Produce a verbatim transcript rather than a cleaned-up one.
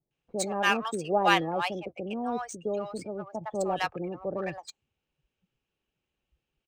Llenarnos Llenarnos igual, igual, ¿no? ¿no? Hay Hay gente gente que que no, no, es es que que yo yo siempre voy a siempre voy a estar estar sola sola porque no me porque no me puedo puedo relacionar. relacionar